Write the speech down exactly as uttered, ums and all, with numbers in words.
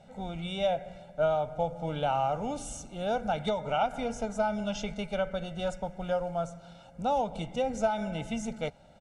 kurie uh, populiarūs ir na, geografijos egzamino šiek tiek yra padidėjęs populiarumas, na, o kiti egzaminai fizikai.